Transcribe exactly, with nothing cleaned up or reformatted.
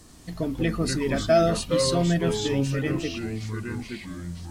Complejos hidratados isómeros de diferente